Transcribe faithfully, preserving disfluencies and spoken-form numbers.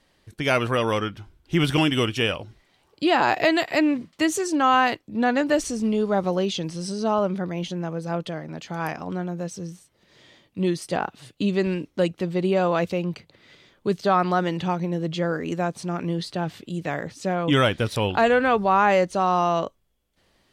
The guy was railroaded. He was going to go to jail. Yeah, and and this is not, none of this is new revelations. This is all information that was out during the trial. None of this is new stuff. Even, like, the video, I think, with Don Lemon talking to the jury, that's not new stuff either. So you're right, that's old. I don't know why it's all